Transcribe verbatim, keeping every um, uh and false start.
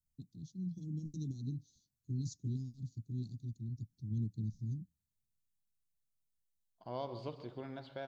عشان الحوار برضه بعدين الناس كلها عارفة كل أكلك اللي أنت بتعمله كده، فاهم؟ اه بالظبط، يكون الناس فعلا